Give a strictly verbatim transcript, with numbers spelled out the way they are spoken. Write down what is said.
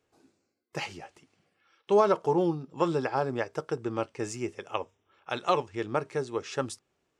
تحياتي. طوال قرون ظل العالم يعتقد بمركزية الأرض، الأرض هي المركز والشمس